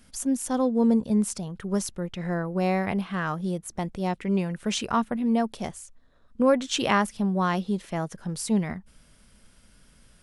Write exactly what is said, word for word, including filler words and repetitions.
Some subtle woman instinct whispered to her where and how he had spent the afternoon, for she offered him no kiss, nor did she ask him why he had failed to come sooner.